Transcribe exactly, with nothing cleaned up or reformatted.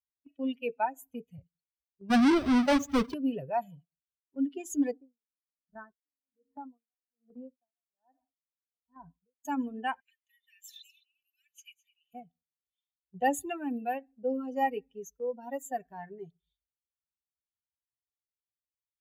पुल के पास स्थित है। वहीं उनका स्टेचू भी लगा है। उनकी स्मृति रांची में बिरसा मुंडा केंद्रीय कारागार तथा बिरसा मुंडा अंतरराष्ट्रीय है। दस नवंबर दो हज़ार इक्कीस को भारत सरकार ने